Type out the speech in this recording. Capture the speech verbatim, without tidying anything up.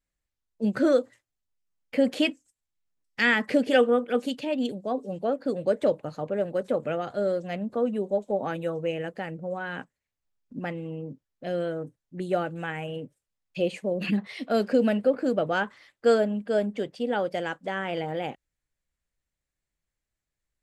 อุ๋งคือคือคิด อ่า คือคิดเราเราเราคิดแค่นี้อุ๋งก็อุ๋งก็คืออุ๋งก็จบกับเขาไปเลยอุ๋งก็จบแล้วว่าเอองั้นก็ยูก็ go on your way แล้วกัน เพราะว่ามันเออ beyond my threshold นะเออ คือมันก็คือแบบว่าเกินเกินจุดที่เราจะรับได้แล้วแหละ